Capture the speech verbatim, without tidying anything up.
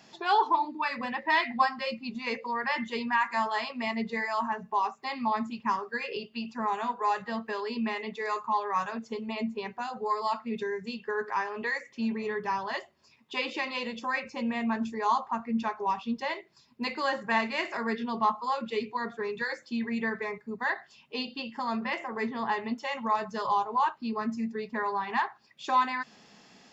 Homeboy Winnipeg, One Day P G A Florida, J-Mac L A, Managerial has Boston, Monty Calgary, eight beat Toronto, Roddale Philly, Managerial Colorado, Tin Man Tampa, Warlock New Jersey, Girk Islanders, T Reader Dallas, Jay Chenier Detroit, Tin Man Montreal, Puck and Chuck Washington, Nicholas Vegas, Original Buffalo, J Forbes Rangers, T Reader Vancouver, eight beat Columbus, Original Edmonton, Rodzilla Ottawa, P one two three Carolina, Sean Aaron